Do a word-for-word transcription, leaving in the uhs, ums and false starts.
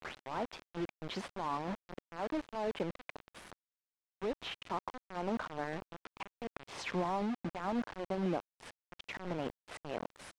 white, eight inches long, about as large in thickness, rich chocolate brown in color, and protected by strong, down-curving notes which terminate the scales.